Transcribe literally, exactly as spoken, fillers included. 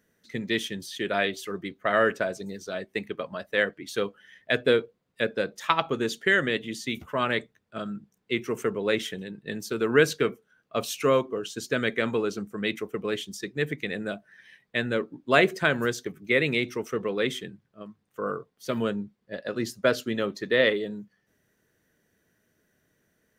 conditions should I sort of be prioritizing as I think about my therapy? So at the at the top of this pyramid, you see chronic um, atrial fibrillation. And, and so the risk of, of stroke or systemic embolism from atrial fibrillation is significant. And the, and the lifetime risk of getting atrial fibrillation um, for someone, at least the best we know today, and